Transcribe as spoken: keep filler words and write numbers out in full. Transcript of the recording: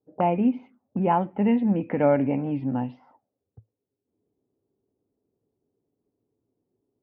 bacteris i altres microorganismes.